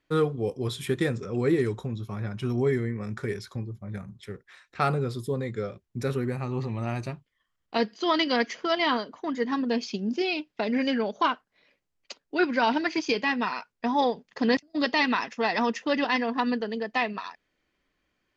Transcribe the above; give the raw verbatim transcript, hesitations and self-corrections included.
就是我我是学电子的，我也有控制方向，就是我也有一门课也是控制方向，就是他那个是做那个，你再说一遍，他说什么来着？呃，做那个车辆控制他们的行进，反正就是那种画，我也不知道，他们是写代码，然后可能弄个代码出来，然后车就按照他们的那个代码